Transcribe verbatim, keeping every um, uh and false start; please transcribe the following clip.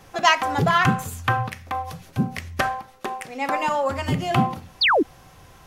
Back to my box. We never know what we're gonna do.